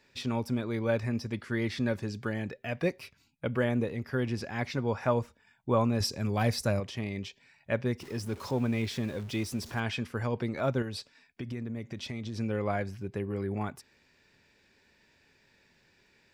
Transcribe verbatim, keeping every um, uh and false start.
ultimately led him to the creation of his brand Epic, a brand that encourages actionable health, wellness, and lifestyle change. Epic is the culmination of Jason's passion for helping others begin to make the changes in their lives that they really want.